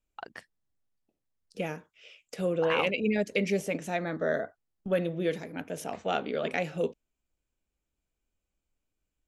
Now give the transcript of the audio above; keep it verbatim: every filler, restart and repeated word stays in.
Yeah, totally. Wow. And, you know, it's interesting because I remember when we were talking about the self-love, you were like, I hope